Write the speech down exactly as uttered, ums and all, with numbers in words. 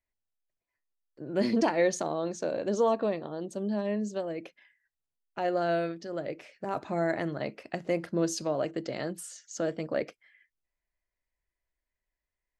the entire song. So there's a lot going on sometimes, but like I loved like that part, and like I think most of all like the dance. So I think like